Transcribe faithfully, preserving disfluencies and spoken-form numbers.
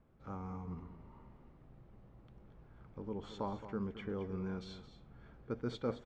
um, a little softer material than this, but this stuff